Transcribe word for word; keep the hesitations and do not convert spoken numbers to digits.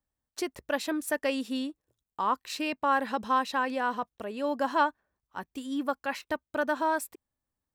कस्यचित्प्रशंसकैः आक्षेपार्हभाषायाः प्रयोगः अतीव कष्टप्रदः अस्ति।